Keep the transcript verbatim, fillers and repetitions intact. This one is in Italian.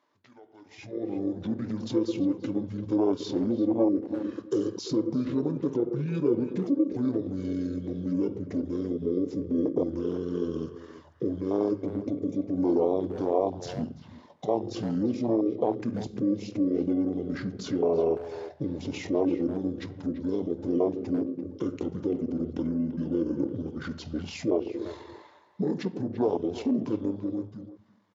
Non giudichi il sesso perché non ti interessa, io volevo eh, semplicemente capire, perché comunque io non mi, non mi reputo né omofobo o né, o né comunque poco tollerante, anzi, anzi io sono anche disposto ad avere un'amicizia omosessuale, per me non c'è problema, tra l'altro è capitato per un periodo di avere un'amicizia omosessuale, ma non c'è problema, solo che nel momento in cui